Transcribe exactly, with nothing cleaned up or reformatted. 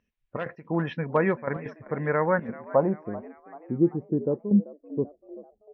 Практика уличных боев армейских формирований и полиции свидетельствует о том, что